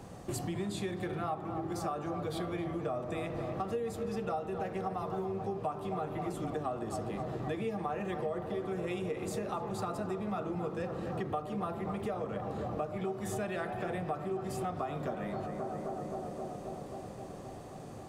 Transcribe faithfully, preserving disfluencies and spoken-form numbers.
Experience share करना आप लोगों के साथ जो हम कस्टमर रिव्यू डालते हैं, हम सिर्फ इस वजह से डालते हैं ताकि हम आप लोगों को बाकी मार्केट की सूरत हाल दे सकें। देखिए हमारे रिकॉर्ड के लिए तो है ही है, इससे आपको साथ साथ ये भी मालूम होता है कि बाकी मार्केट में क्या हो रहा है, बाकी लोग किस तरह रिएक्ट कर रहे हैं, बाकी लोग किस तरह बाइंग कर रहे हैं।